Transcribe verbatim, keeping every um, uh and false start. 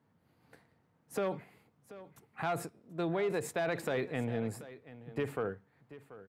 So, so how the way that static site engines differ